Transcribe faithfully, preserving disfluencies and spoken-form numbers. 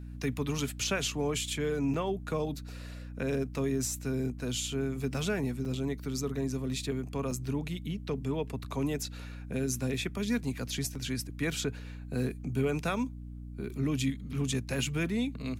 tej podróży w przeszłość. No Code to jest też wydarzenie, wydarzenie, które zorganizowaliście po raz drugi i to było pod koniec, zdaje się, października, trzydziestego trzydziestego pierwszego. Byłem tam. Ludzi, ludzie też byli.